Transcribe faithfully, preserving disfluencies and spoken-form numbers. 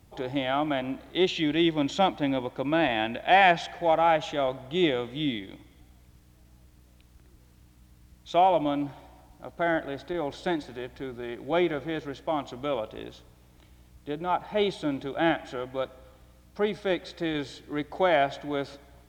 to him and issued even something of a command, "Ask what I shall give you." Solomon, apparently still sensitive to the weight of his responsibilities, did not hasten to answer, but prefixed his request with